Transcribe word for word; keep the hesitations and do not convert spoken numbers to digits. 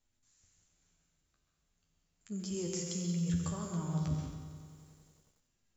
детский мир канал